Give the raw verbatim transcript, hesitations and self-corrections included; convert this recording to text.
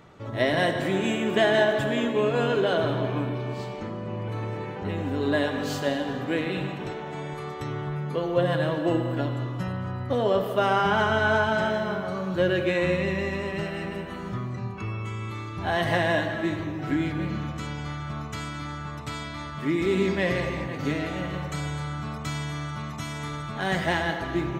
And I dreamed that we were lovers in the lamps and rain. But when I woke up, oh, I found that again I had been dreaming, dreaming again. I had been